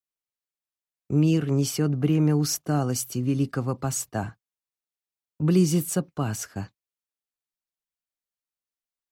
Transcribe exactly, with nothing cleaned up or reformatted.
Мир несет бремя усталости Великого Поста. Близится Пасха.